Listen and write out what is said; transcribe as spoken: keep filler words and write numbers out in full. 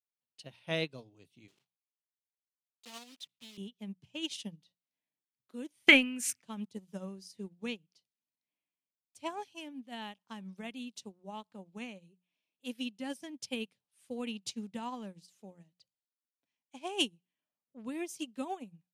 to haggle with you. Don't be impatient. Good things come to those who wait. Tell him that I'm ready to walk away if he doesn't take forty-two dollars for it. Hey, where's he going?